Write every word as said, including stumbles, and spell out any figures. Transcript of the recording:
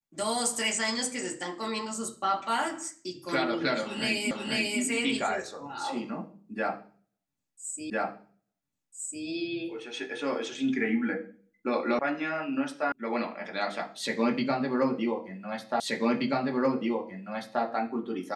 dos, tres años que se están comiendo sus papas y con claro, claro. le, no, le significa eso. Wow. Sí, ¿no? Ya. Sí. Ya. Sí. Pues eso, eso, eso es increíble. Lo, lo España no está... Lo bueno, en general, o sea, se come picante, pero lo digo que no está... Se come picante, pero lo digo que no está tan culturizado.